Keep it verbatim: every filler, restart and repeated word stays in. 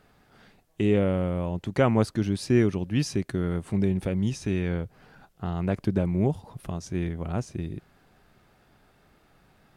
Et euh, en tout cas, moi, ce que je sais aujourd'hui, c'est que fonder une famille, c'est euh, un acte d'amour. Enfin, c'est... Voilà, c'est...